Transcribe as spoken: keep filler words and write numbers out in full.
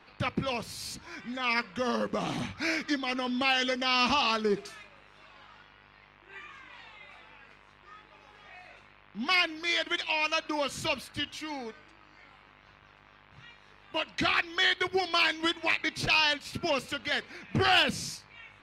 plus, nah Gerber. Him a no Mile, nah Harlot. Man made with all of those substitute. But God made the woman with what the child's supposed to get. Breast.